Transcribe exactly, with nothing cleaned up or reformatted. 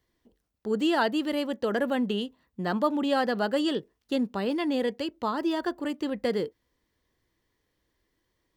புதிய அதிவிரைவு தொடர்வண்டி நம்ப முடியாத வகையில் என் பயண நேரத்தை பாதியாக குறைத்துவிட்டது.